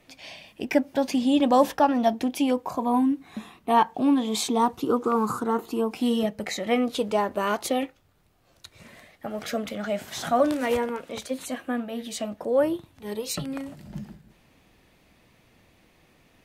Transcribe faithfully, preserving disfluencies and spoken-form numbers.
Ik heb dat hij hier naar boven kan en dat doet hij ook gewoon. Daaronder dus slaapt hij ook wel en graaft hij ook. Hier heb ik zijn rennetje, daar water. Dan moet ik zo meteen nog even verschonen. Maar ja, dan is dit zeg maar een beetje zijn kooi. Daar is hij nu.